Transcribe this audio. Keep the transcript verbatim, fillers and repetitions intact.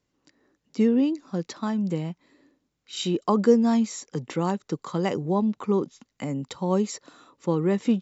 during her time there she organised a drive to collect warm clothes and toys for refugees